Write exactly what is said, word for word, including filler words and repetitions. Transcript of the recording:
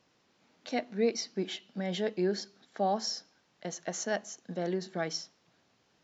cap rates which measure yields falls as asset values rise